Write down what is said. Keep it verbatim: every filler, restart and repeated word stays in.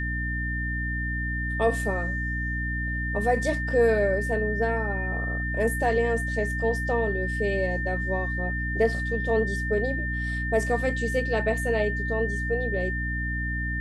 Enfin, on va dire que ça nous a installé un stress constant, le fait d'avoir, euh, d'être tout le temps disponible. Parce qu'en fait, tu sais que la personne, elle est tout le temps disponible, elle est